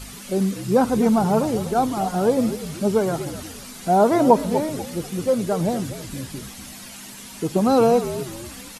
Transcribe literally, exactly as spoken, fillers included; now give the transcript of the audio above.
הם יחד עם ההרים, גם ההרים מזה יחד. ההרים רוקדים וצמיחים גם הם. זאת אומרת,